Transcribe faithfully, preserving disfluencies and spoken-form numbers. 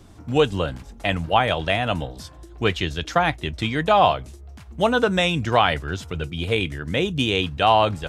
woodlands, and wild animals, which is attractive to your dog. One of the main drivers for the behavior may be a dog's